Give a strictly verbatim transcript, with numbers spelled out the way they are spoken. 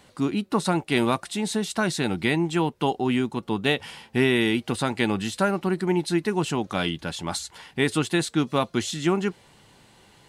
いっ都さん県ワクチン接種体制の現状ということで、えー、いっ都さん県の自治体の取り組みについてご紹介いたします。えー、そしてスクープアップしちじよんじゅっ